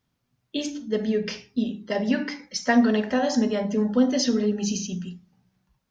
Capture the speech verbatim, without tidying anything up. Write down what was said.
East Dubuque y Dubuque están conectadas mediante un puente sobre el Misisipi.